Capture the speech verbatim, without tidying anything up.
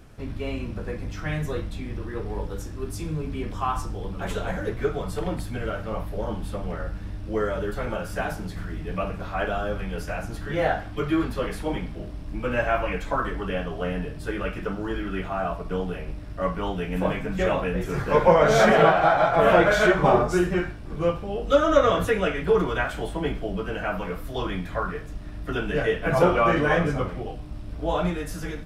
game, but that can translate to the real world. That's, it would seemingly be impossible. In the Actually, I heard a good one. Someone submitted it on a forum somewhere where uh, they were talking about Assassin's Creed, about like the high diving Assassin's Creed. Yeah. But do it into like a swimming pool, but then have like a target where they had to land in. So you like get them really, really high off a building or a building, and Fun. then make them Get jump into it. Or a ship. Yeah. Like ship bombs. They hit the pool. No, no, no, no. I'm saying like go to an actual swimming pool, but then have like a floating target for them to yeah. hit. And so they land in the pool. Well, I mean, it's just like a,